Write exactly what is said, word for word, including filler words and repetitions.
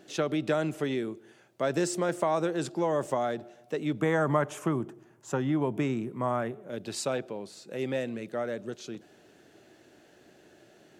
shall be done for you. By this my Father is glorified, that you bear much fruit, so you will be my uh, disciples. Amen. May God add richly.